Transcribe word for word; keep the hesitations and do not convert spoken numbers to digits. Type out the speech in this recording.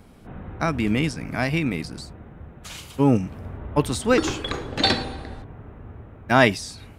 That'd be amazing. I hate mazes. Boom. Oh, it's a switch. Nice.